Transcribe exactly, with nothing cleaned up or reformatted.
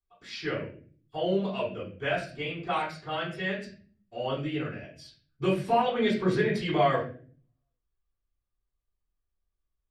Show, home of the best Gamecocks content on the internet. The following is presented to you by our